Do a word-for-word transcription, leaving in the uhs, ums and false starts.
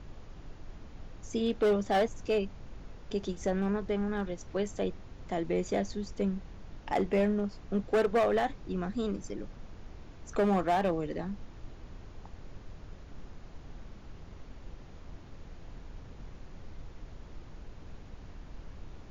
Sí, pero sabes qué, que quizás no nos den una respuesta y tal vez se asusten al vernos un cuervo hablar, imagínenselo. Es como raro, ¿verdad?